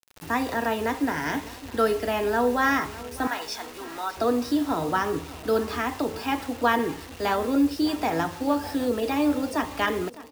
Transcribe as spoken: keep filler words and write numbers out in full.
ใต้อะไรนักหนาโดยแกรนเล่าว่าสมัยฉันอยู่ม.ต้นที่หอวังโดนท้าตบแทบทุกวันแล้วรุ่นพี่แต่ละพวกคือไม่ได้รู้จักกัน